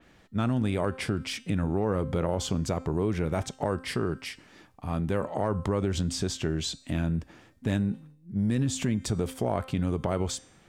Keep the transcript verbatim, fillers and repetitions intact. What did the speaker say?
not only our church in Aurora, but also in Zaporozhye. That's our church. Um, there are brothers and sisters. And then ministering to the flock, you know, the Bible